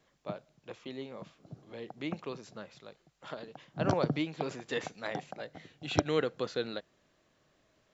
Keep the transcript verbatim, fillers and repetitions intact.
but the feeling of very being close is nice like I I don't know why being close is just nice like you should know the person like